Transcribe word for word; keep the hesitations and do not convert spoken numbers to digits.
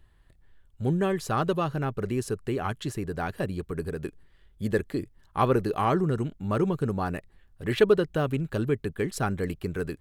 முன்னாள் சாதவாஹனா பிரதேசத்தை ஆட்சி செய்ததாக அறியப்படுகிறது, இதற்கு அவரது ஆளுநரும் மருமகனுமான ரிஷபதத்தாவின் கல்வெட்டுகள் சான்றளிக்கின்றது.